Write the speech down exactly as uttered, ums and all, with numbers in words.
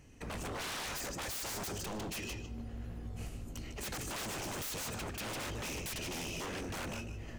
And if lies, as my sons have told you, if you could find the horses that were turned on the page to me here in money,